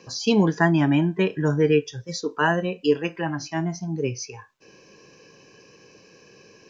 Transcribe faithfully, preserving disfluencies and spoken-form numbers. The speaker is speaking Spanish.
simultáneamente los derechos de su padre y reclamaciones en Grecia.